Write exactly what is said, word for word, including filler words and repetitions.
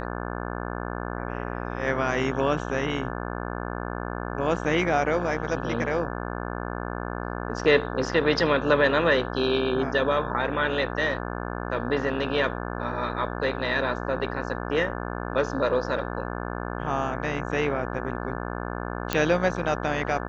अरे भाई बहुत सही, बहुत सही गा रहे हो भाई, मतलब लिख रहे हम्म, हो। इसके इसके पीछे मतलब है ना भाई कि हाँ। जब आप हार मान लेते हैं तब भी जिंदगी आप आ, आपको एक नया रास्ता दिखा सकती है। बस भरोसा रखो। हाँ नहीं, सही बात है बिल्कुल। चलो मैं सुनाता हूँ एक आप।